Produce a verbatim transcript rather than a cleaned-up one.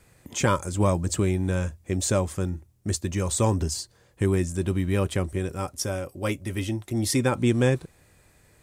chat as well between uh, himself and Mister Joe Saunders, who is the W B O champion at that uh, weight division. Can you see that being made?